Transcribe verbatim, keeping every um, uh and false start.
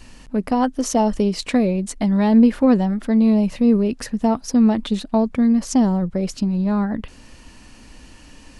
We caught the southeast trades and ran before them for nearly three weeks without so much as altering a sail or bracing a yard.